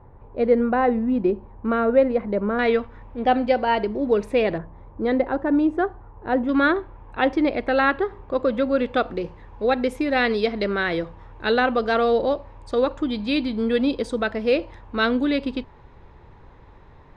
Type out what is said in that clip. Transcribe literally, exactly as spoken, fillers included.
eɗen mbawi wiide ma wel yahde maayo ngam jaɓade ɓuuɓol seeɗa ñande alkamisa aljuma altine e talata koko jogori toɓɗe wadde sirani yahde maayo alarba garowo o so waktuji jeeɗiɗi joni e subaka he ma nguleki